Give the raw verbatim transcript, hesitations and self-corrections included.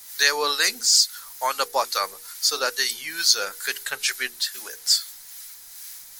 There were links on the bottom so that the user could contribute to it.